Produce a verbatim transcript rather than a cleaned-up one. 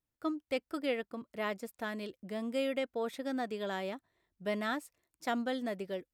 ക്കും തെക്കുകിഴക്കും രാജസ്ഥാനിൽ ഗംഗയുടെ പോഷകനദികളായ ബനാസ്, ചമ്പൽ നദികൾ